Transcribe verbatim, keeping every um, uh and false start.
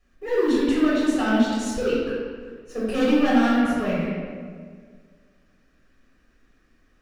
Mills were too much astonished to speak, so Katy went on explaining.